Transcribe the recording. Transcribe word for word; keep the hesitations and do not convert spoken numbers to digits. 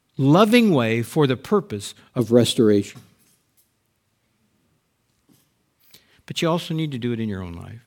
loving way for the purpose of restoration. But you also need to do it in your own life.